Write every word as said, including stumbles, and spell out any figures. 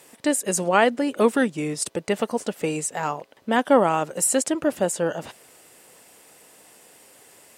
Practice is widely overused but difficult to phase out. Makarov, assistant professor of